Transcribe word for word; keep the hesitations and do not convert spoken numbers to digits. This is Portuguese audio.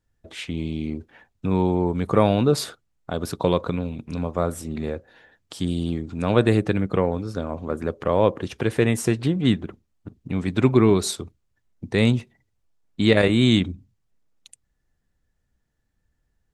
Bate no micro-ondas, aí você coloca num- numa vasilha que não vai derreter no micro-ondas, né? Uma vasilha própria, de preferência de vidro, e um vidro grosso, entende? E aí,